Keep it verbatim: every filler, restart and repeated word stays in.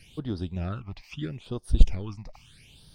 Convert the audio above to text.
Audiosignal wird vierundvierzigtausend